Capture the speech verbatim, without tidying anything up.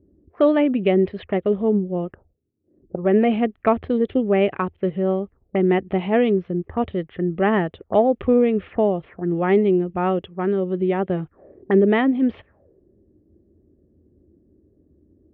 So they began to straggle homeward. But when they had got a little way up the hill, they met the herrings and pottage and bread, all pouring forth and winding about one over the other, and the man himself